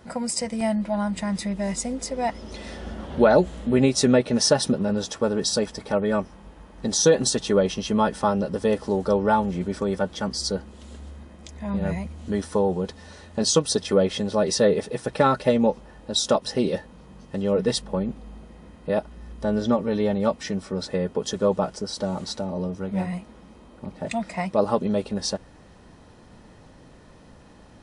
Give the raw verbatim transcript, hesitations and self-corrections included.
Comes to the end when I'm trying to reverse into it. Well, we need to make an assessment then as to whether it's safe to carry on. In certain situations you might find that the vehicle will go round you before you've had a chance to oh, you know, right. move forward. And some situations, like you say, if, if a car came up and stops here and you're at this point, yeah, then there's not really any option for us here but to go back to the start and start all over again. Right. Okay. Okay. But I'll help you make an assessment.